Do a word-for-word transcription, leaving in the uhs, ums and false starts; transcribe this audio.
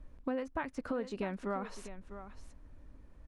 Well, it's back to college well, again, for, to college again for us.